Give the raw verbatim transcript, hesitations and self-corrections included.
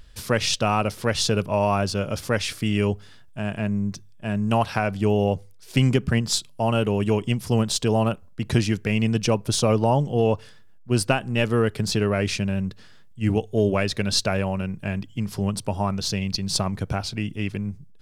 fresh start, a fresh set of eyes, a, a fresh feel, and and not have your fingerprints on it or your influence still on it because you've been in the job for so long? Or was that never a consideration and you were always going to stay on and, and influence behind the scenes in some capacity, even